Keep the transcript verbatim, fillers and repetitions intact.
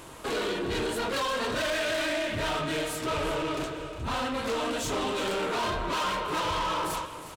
Good news, I'm gonna lay down this road. I'm gonna shoulder up my cross.